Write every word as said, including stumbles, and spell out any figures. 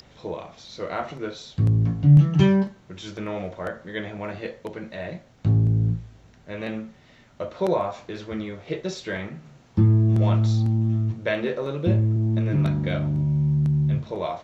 pull-offs. So after this, which is the normal part, you're going to want to hit open A. And then a pull-off is when you hit the string once, bend it a little bit, and then let go, and pull off.